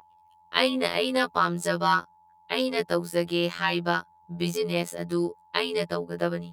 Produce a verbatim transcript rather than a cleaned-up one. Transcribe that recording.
ꯑꯩꯅ ꯑꯩꯅ ꯄꯥꯝꯖꯕ, ꯑꯩꯅ ꯇꯧꯖꯒꯦ ꯍꯥꯏꯕ ꯕꯤꯖꯤꯅꯦꯁ ꯑꯗꯨ ꯑꯩꯅ ꯇꯧꯒꯗꯕꯅꯤ꯫